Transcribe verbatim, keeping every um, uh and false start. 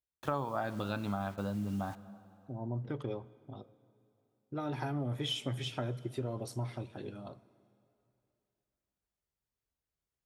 وقاعد بغني معاه بدندن معاه. اه منطقي اه. لا الحقيقة ما فيش ما فيش حاجات كتيرة بسمعها الحقيقة.